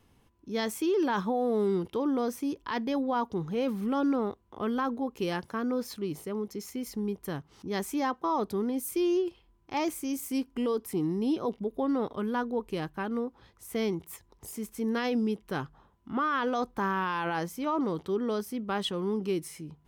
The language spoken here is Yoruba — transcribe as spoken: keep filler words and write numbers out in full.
yàsí ìlà-oòrùn tó lọ sí adéwàkùn ave lọ́nà ọlágòkè akano street seventy six mítà yàsí apá ọ̀tún ní sí S C C clothing ní òpópónà ọlágòkè akano cent sixty nine mítà máa lọ tààrà sí ọ̀nà tó lọ sí bashorun gate